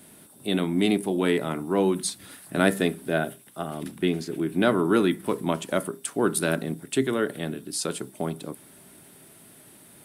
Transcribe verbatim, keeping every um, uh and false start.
in a meaningful way on roads, and I think that um, being that we've never really put much effort towards that in particular, and it is such a point of